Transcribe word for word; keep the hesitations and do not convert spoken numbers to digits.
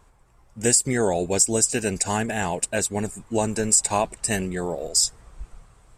This mural was listed in Time Out as one of London's top ten murals.